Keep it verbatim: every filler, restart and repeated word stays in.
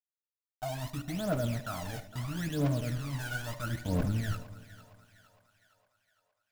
A una settimana dal Natale, i due devono raggiungere la California.